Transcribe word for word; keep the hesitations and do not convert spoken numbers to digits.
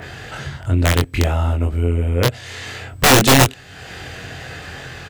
andare piano, poi la gente